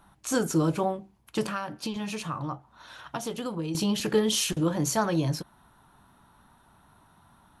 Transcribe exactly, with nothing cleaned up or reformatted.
自责中，就他精神失常了，而且这个围巾是跟蛇很像的颜色。